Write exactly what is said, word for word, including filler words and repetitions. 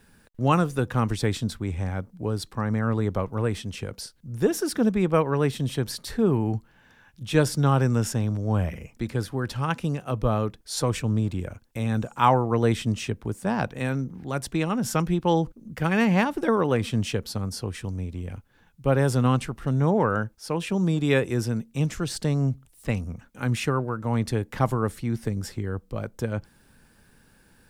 One of the conversations we had was primarily about relationships. This is going to be about relationships too, just not in the same way, because we're talking about social media and our relationship with that. And let's be honest, some people kind of have their relationships on social media. But as an entrepreneur, social media is an interesting thing. I'm sure we're going to cover a few things here, but uh,